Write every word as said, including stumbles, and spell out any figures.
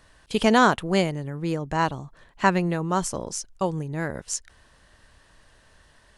He cannot win in a real battle, having no muscles, only nerves.